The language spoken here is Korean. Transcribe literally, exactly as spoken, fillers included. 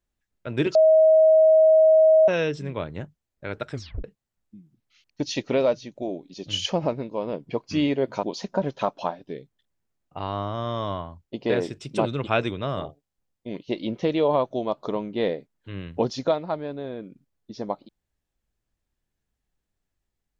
느릿해지는 거 아니야? 약간 딱 했을 때. 음. 그치. 그래가지고 이제 응. 추천하는 거는 응. 벽지를 가고 색깔을 다 봐야 돼. 아, 내가 이게 직접 막, 눈으로 이- 봐야 되구나. 어, 음, 이게 인테리어하고 막 그런 게 응. 어지간하면은 이제 막